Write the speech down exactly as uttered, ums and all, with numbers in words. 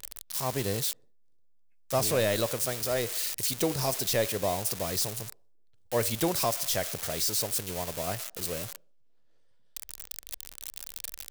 Happy days. That's yeah. the way I look at things. I if you don't have to check your balance to buy something, or if you don't have to check the price of something you want to buy as well,